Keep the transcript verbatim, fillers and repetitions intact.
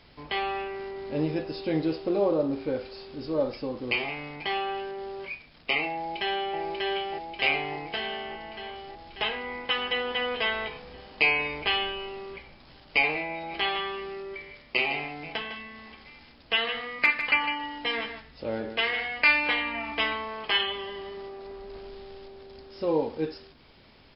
And you hit the string just below it on the fifth as well, so good. Sorry. So it's